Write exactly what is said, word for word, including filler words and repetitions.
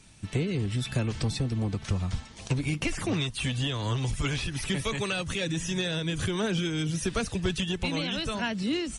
jusqu'à l'obtention de mon doctorat. Qu'est-ce qu'on étudie en morphologie? Parce qu'une fois qu'on a appris à dessiner un être humain, je je sais pas ce qu'on peut étudier pendant huit ans. Radius,